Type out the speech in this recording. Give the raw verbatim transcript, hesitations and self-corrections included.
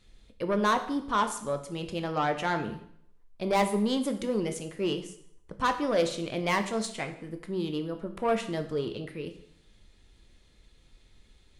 It will not be possible to maintain a large army, and as the means of doing this increase, the population and natural strength of the community will proportionably increase.